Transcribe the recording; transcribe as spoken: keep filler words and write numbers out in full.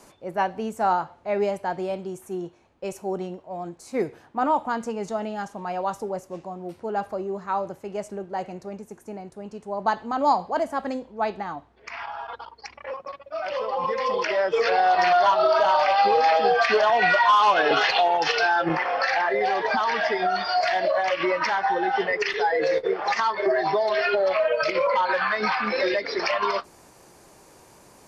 is that these are areas that the N D C is holding on to. Manuel Kranting is joining us from Ayawaso West Wuogon. We'll pull up for you how the figures look like in twenty sixteen and twenty twelve. But Manuel, what is happening right now? So this is um, close to twelve hours of um, uh, you know counting and uh, the entire coalition exercise. We have the results for the parliamentary election.